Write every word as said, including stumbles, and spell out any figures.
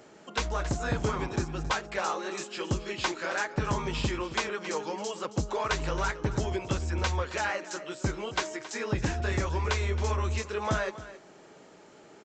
Ти плаксивий, він ріс без батька, але ріс чоловічим характером. Він щиро вірив, його муза покорить галактику. Він досі намагається досягнути всіх цілей, та його мрії вороги тримають.